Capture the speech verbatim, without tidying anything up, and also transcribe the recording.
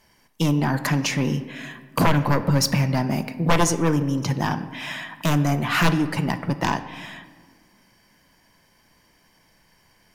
in our country, quote unquote, post-pandemic? What does it really mean to them? And then how do you connect with that?